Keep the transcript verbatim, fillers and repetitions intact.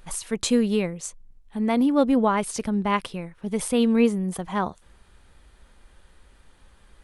for two years, and then he will be wise to come back here for the same reasons of health.